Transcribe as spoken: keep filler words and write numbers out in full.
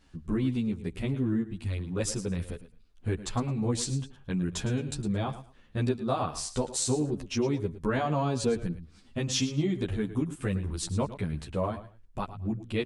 The breathing of the kangaroo became less of an effort. Her tongue moistened and returned to the mouth, and at last Dot saw with joy the brown eyes open, and she knew that her good friend was not going to die, but would get